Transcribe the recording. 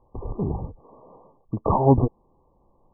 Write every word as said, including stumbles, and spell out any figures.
We called